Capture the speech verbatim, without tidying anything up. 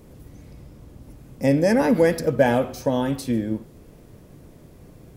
And then I went about trying to